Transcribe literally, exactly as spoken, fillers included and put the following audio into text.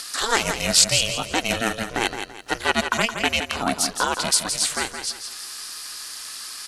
Clearly a steam of many learned men that had a great many poets and artists for his friends.